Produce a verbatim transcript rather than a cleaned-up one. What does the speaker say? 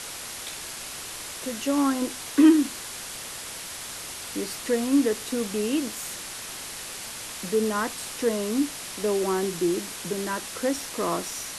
To join, you string the two beads. Do not string the one bead. Do not crisscross